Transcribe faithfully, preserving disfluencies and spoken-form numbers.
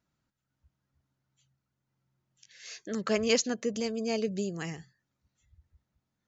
Ну конечно ты для меня любимая.